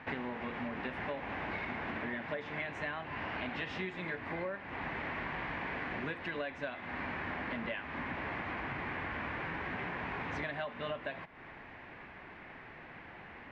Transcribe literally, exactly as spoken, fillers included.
a little bit more difficult. You're going to place your hands down and just using your core, lift your legs up and down. It's going to help build up that